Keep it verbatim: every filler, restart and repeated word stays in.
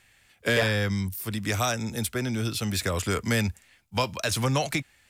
Ja. Øhm, fordi vi har en, en spændende nyhed, som vi skal afsløre. Men hvor, altså, hvornår gik